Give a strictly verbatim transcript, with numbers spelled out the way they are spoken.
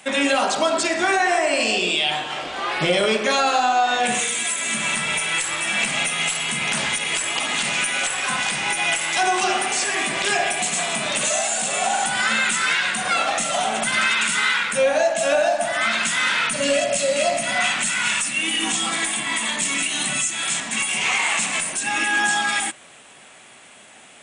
Do that. One, two, three. Here we go. And a one, two, three. Uh, uh, uh, uh.